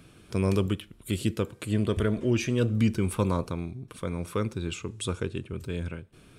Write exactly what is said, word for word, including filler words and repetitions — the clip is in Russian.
Это надо быть каким-то прям очень отбитым фанатом Final Fantasy, чтобы захотеть в это играть.